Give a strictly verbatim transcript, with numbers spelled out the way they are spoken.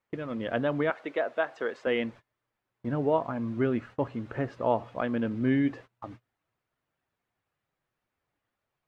on you, and then we have to get better at saying, you know what, I'm really fucking pissed off. I'm in a mood. I'm